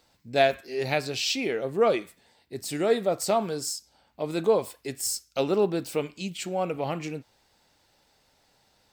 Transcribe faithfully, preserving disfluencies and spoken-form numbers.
that it has a shear of roiv. It's roiv atzamis of the guf. It's a little bit from each one of a hundred.